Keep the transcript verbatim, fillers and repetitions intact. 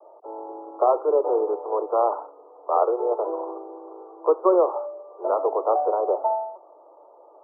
隠れているつもりか。丸見えだろ。こっち来いよ。港こ立ってないで。